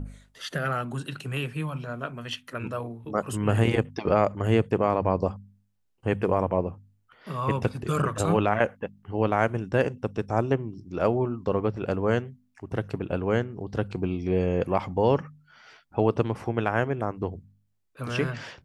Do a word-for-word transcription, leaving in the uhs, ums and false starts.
تشتغل على الجزء الكيميائي فيه ولا لا مفيش الكلام ده ما ودروس ما هي كلية؟ بتبقى ما هي بتبقى على بعضها. هي بتبقى على بعضها. اه انت بت... بتتدرج هو صح؟ الع... هو العامل ده انت بتتعلم الاول درجات الالوان، وتركب الالوان وتركب ال- الاحبار. هو ده مفهوم العامل عندهم. ماشي. تمام.